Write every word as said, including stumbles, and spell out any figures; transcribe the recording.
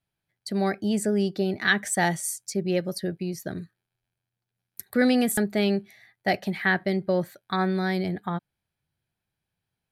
to more easily gain access to be able to abuse them. Grooming is something that can happen both online and offline.